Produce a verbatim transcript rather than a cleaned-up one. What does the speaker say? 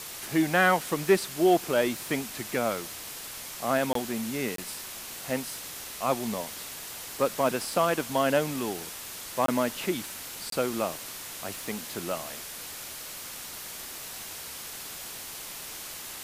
who now from this war play think to go. I am old in years, hence I will not, but by the side of mine own Lord, by my chief so loved, I think to lie.